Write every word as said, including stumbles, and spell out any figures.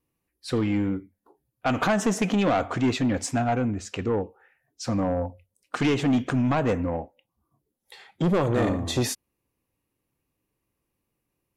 そういう、あの、間接的にはクリエーションにはつながるんですけど、その、クリエーションに行くまでの。今はね、うん、実